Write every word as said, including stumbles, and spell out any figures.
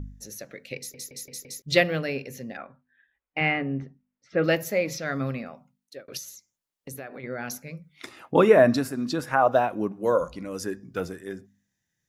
a separate case. Generally, it's a no. And so let's say ceremonial dose. Is that what you're asking? Well, yeah, and just and just how that would work. You know, is it does it is